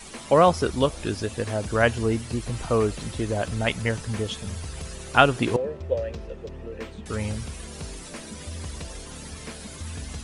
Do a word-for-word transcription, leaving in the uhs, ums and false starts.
or else it looked as if it had gradually decomposed into that nightmare condition, out of the overflowings of the polluted stream.